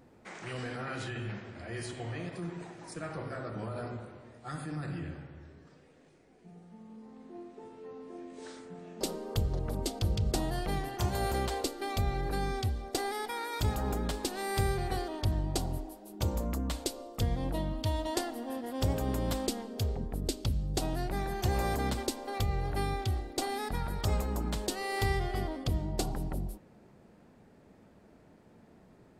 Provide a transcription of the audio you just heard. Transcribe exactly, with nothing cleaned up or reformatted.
Em homenagem a esse momento, será tocada agora Ave Maria.